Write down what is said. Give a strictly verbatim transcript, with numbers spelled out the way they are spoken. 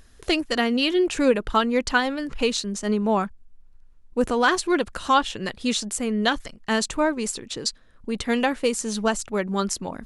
think that I need intrude upon your time and patience any more. With a last word of caution that he should say nothing as to our researches, we turned our faces westward once more.